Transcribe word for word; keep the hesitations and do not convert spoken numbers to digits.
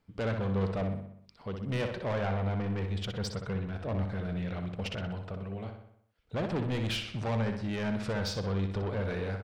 belegondoltam, hogy miért ajánlanám én mégiscsak ezt a könyvet, annak ellenére, amit most elmondtam róla. Lehet, hogy mégis van egy ilyen felszabadító ereje